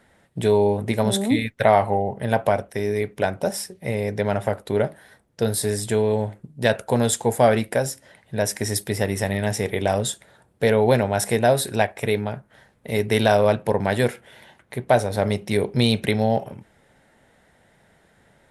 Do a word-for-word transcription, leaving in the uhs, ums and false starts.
Yo, digamos Mm, que trabajo en la parte de plantas, eh, de manufactura, entonces yo ya conozco fábricas en las que se especializan en hacer helados, pero bueno, más que helados, la crema eh, de helado al por mayor. ¿Qué pasa? O sea, mi tío, mi primo